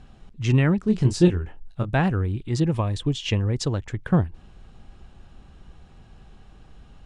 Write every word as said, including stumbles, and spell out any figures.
Generically considered, a battery is a device which generates electric current.